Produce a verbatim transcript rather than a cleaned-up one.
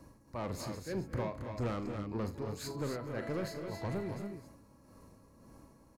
persistent, però durant les dues darreres dècades la cosa havia